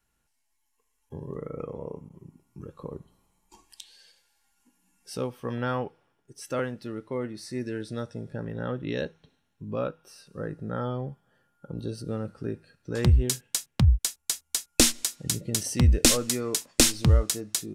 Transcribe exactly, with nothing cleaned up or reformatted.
record. So from now it's starting to record. You see there's nothing coming out yet, but right now I'm just gonna click play here, and you can see the audio is routed to